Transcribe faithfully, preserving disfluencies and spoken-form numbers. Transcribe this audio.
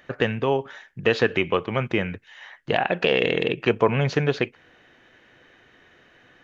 en dos de ese tipo, ¿tú me entiendes? Ya que, que por un incendio se